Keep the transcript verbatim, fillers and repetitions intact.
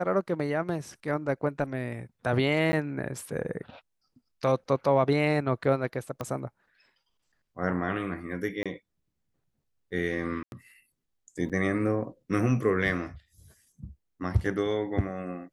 raro que me llames. ¿Qué onda? Cuéntame, ¿está bien? Este, ¿todo, todo, todo va bien? ¿O qué onda? ¿Qué está pasando? Oh, hermano, imagínate que em, estoy teniendo, no es un problema, más que todo como